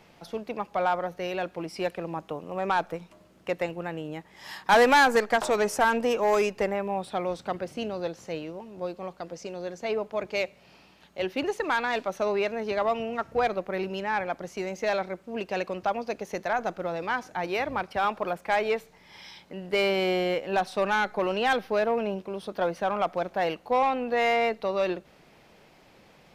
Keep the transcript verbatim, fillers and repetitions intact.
Las últimas palabras de él al policía que lo mató: no me mate, que tengo una niña. Además del caso de Sandy, hoy tenemos a los campesinos del Ceibo. Voy con los campesinos del Ceibo porque el fin de semana, el pasado viernes, llegaban a un acuerdo preliminar en la Presidencia de la República. Le contamos de qué se trata, pero además ayer marchaban por las calles de la zona colonial, fueron, incluso atravesaron la Puerta del Conde, todo el